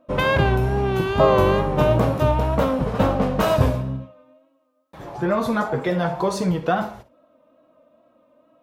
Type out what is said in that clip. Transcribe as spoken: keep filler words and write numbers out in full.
Tenemos una pequeña cocinita